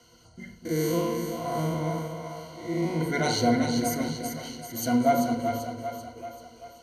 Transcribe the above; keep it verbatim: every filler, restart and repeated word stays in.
On ne fera jamais ça. C'est semblable.